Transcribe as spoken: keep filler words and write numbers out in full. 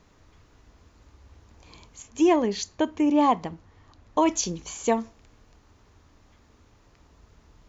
сделай что ты рядом очень все